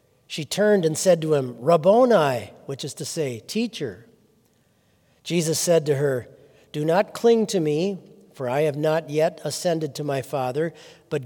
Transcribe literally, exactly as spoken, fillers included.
She turned and said to him, Rabboni, which is to say, teacher. Jesus said to her, do not cling to me, for I have not yet ascended to my Father, but